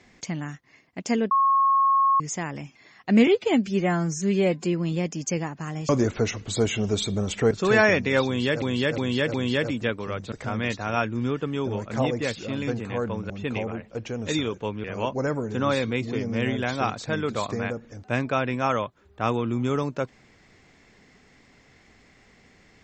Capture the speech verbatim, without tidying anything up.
ထင်လားအထက်လွှတ်ယူဆလဲအမေရိကန်ပြည်ထောင်စုရဲ့တရားဝင်ရပ်တည်ချက်ကဘာလဲ The official position of this administration ဆိုရရဲ့တရားဝင်ရပ်ဝင်ရပ်ဝင်ရပ်ဝင်ရပ်တည်ချက်ကိုတော့ကျွန်တော်မဲ့ဒါကလူမျိုးတစ်မျိုးကိုအမြင့်ပြတ်ရှင်းလင်းခြင်းတဲ့ပုံစံဖြစ်နေပါတယ်အဲ့ဒီလိုပုံမျိုးပဲပေါ့ကျွန်တော်ရဲ့မိတ်ဆွေမယ်ရီလန်းကအထက်လွှတ်တော်အမတ်ဘန်ကာတင်ကတော့ဒါကိုလူမျိုးတုံး